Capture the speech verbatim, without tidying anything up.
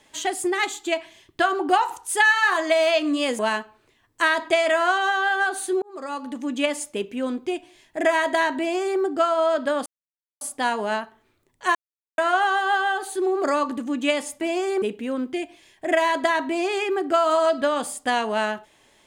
szesnaście, tom go wcale nie zła. A teraz mu rok dwudziesty piąty, rada bym go dostała. A teraz mu rok dwudziesty piąty, rada bym go dostała.